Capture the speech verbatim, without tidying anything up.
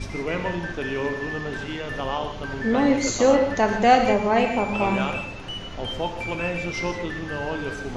Ens trobem a l'interior d'una masia de l'alta muntanya. Ну и все, тогда давай пока. El foc flameja sota d'una olla fumant.